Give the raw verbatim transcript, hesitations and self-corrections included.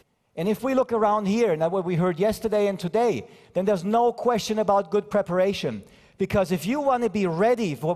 And if we look around here, and that's what we heard yesterday and today, then there's no question about good preparation. Because if you want to be ready for